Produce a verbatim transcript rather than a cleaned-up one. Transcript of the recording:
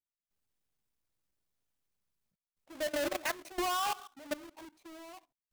Thì đến đấy mình ăn trưa, mình mình ăn trưa.